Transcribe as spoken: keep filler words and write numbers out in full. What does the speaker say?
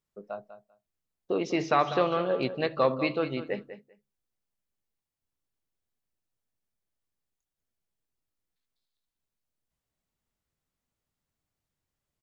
होता था। तो इस हिसाब से उन्होंने इतने कप भी तो जीते।